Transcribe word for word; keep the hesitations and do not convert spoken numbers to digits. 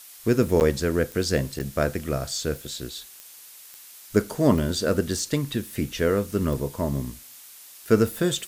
where the voids are represented by the glass surfaces. The corners are the distinctive feature of the Novocomum. For the first